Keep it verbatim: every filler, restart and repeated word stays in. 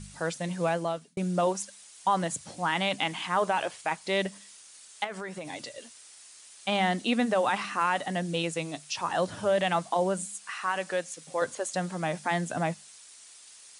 person who I loved the most on this planet and how that affected everything I did. And even though I had an amazing childhood and I've always had a good support system from my friends and my